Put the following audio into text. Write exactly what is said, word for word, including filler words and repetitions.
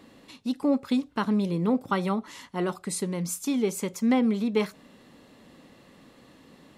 y compris parmi les non-croyants, alors que ce même style et cette même liberté